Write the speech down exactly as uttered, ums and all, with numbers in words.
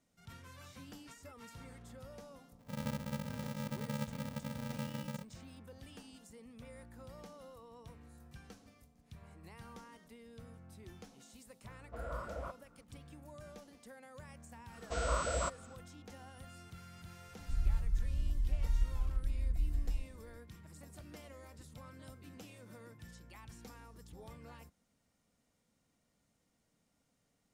She's something spiritual. Wears juju beads and she believes in miracles. And now I do too. And she's the kind of girl that can take your world and turn her right side up. Here's what she does. She got a dream catcher on her rearview mirror. Ever since I met her, I just wanna be near her. She got a smile that's warm like